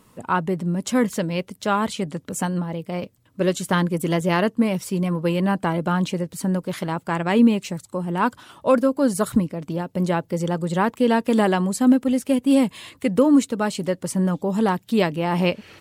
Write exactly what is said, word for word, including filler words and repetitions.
आबिद मच्छड़ समेत चार शिद्दत पसंद मारे गए। बलूचिस्तान के जिला ज़ियारत में एफ सी ने मुबैना तालिबान शिद्दत पसंदों के खिलाफ कार्रवाई में एक शख्स को हलाक और दो को जख्मी कर दिया। पंजाब के जिला गुजरात के इलाके लाला मूसा में पुलिस कहती है कि दो मुश्तबा शिद्दत पसंदों को हलाक किया गया है।